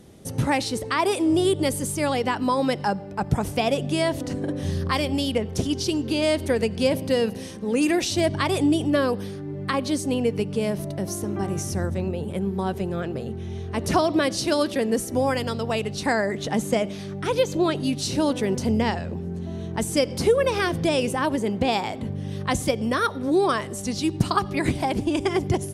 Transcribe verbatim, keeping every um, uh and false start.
It's precious. I didn't need necessarily at that moment a, a prophetic gift. I didn't need a teaching gift or the gift of leadership. I didn't need, no, I just needed the gift of somebody serving me and loving on me. I told my children this morning on the way to church, I said, I just want you children to know. I said, two and a half days I was in bed. I said, not once did you pop your head in to